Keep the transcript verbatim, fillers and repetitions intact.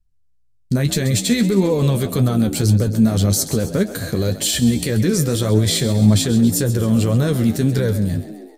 Najczęściej było ono wykonane przez bednarza sklepek, lecz niekiedy zdarzały się masielnice drążone w litym drewnie.